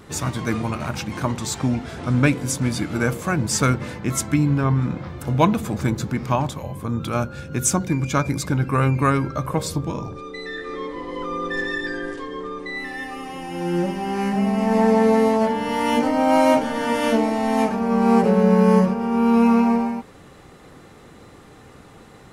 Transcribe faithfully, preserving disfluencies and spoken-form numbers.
decided they want to actually come to school and make this music with their friends. So it's been um, a wonderful thing to be part of, and uh, it's something which I think is going to grow and grow across the world.